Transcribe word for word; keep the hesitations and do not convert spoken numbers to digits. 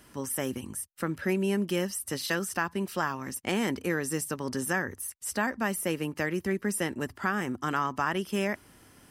full savings. From premium gifts to show-stopping flowers and irresistible desserts, start by saving thirty-three percent with Prime on all body care